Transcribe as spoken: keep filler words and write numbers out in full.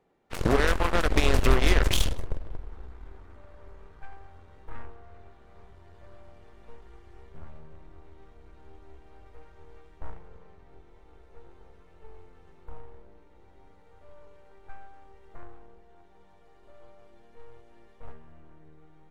Where am I going to be in three years?